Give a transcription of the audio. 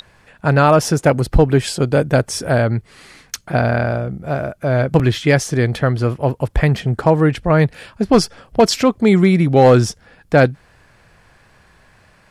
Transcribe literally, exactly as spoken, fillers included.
analysis that was published, so that that's um, uh, uh, uh, published yesterday in terms of, of, of pension coverage, Brian. I suppose what struck me really was that